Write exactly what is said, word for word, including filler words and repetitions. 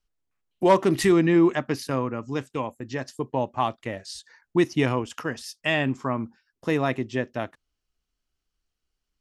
Welcome to a new episode of Liftoff, a Jets football podcast with your host, Chris, and from play like a jet dot com.